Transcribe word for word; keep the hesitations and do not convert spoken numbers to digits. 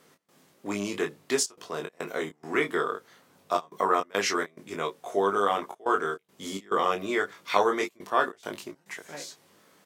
we need a discipline and a rigor um, around measuring, you know, quarter on quarter, year on year, how we're making progress on key metrics. Right.